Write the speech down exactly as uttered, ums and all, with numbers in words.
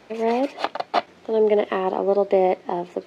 red. Then I'm going to add a little bit of the